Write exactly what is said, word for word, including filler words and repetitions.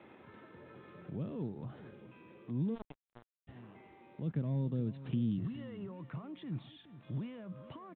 Whoa. Look. Look at all those peas. We're your conscience. We're part